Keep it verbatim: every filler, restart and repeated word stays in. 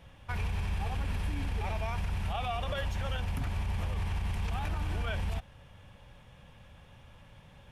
Araba gitsin gidiyor. Araba. Abi arabayı çıkarın.